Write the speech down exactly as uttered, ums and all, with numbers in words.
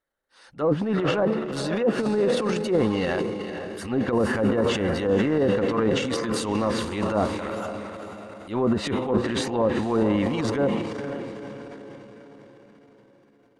должны лежать взвешенные суждения, хныкала ходячая диарея, которая числится у нас в редакторах. Его до сих пор трясло от воя и визга.